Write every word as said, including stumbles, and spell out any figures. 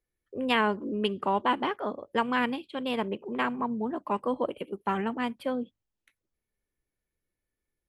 Nhà mình có bà bác ở Long An ấy, cho nên là mình cũng đang mong muốn là có cơ hội để được vào Long An chơi.